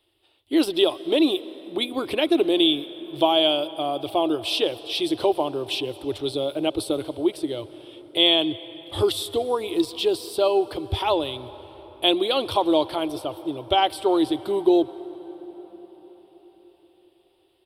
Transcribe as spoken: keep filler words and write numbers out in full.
Here's the deal. Minnie, we were connected to Minnie via uh, the founder of Shift. She's a co-founder of Shift, which was a, an episode a couple weeks ago. And her story is just so compelling. And we uncovered all kinds of stuff, you know, backstories at Google,